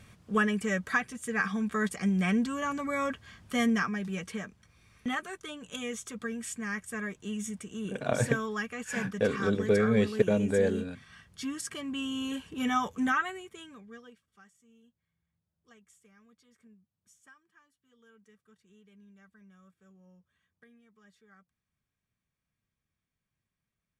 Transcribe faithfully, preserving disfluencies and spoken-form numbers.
wanting to practice it at home first and then do it on the road, then that might be a tip. Another thing is to bring snacks that are easy to eat. So like I said, the tablets are really easy. Juice can be, you know, not anything really fussy. Like sandwiches can sometimes be a little difficult to eat, and you never know if it will bring your blood sugar up.